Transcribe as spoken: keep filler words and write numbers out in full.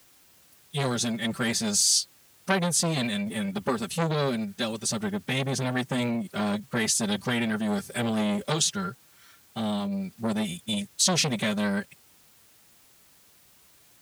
Yours and, and Grace's pregnancy and, and, and the birth of Hugo, and dealt with the subject of babies and everything. Uh, Grace did a great interview with Emily Oster, um, where they eat sushi together.